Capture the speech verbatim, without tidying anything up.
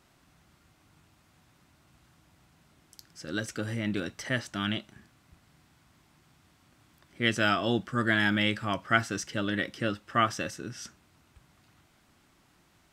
So let's go ahead and do a test on it. Here's an old program I made called Process Killer that kills processes.